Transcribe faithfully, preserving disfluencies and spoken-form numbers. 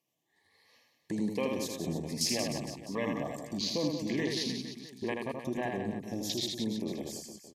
Pintores como Tiziano, Rembrandt y Santileschi la capturaron en sus pinturas.